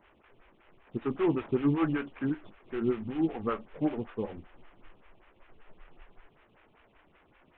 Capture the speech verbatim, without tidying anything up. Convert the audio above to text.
C'est autour de ce nouveau lieu de culte que le bourg va prendre forme.